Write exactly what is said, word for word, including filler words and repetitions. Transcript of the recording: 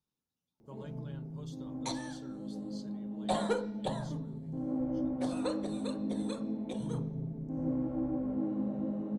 The Lakeland Post Office serves the city of Lakeland.